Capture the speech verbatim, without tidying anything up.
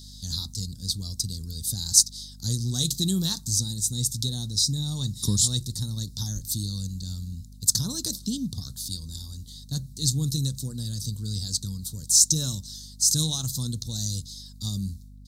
and hopped in as well today really fast. I like the new map design. It's nice to get out of the snow, and I like the kind of like pirate feel, and um, it's kind of like a theme park feel now, and that is one thing that Fortnite I think really has going for it. Still, still a lot of fun to play. Um,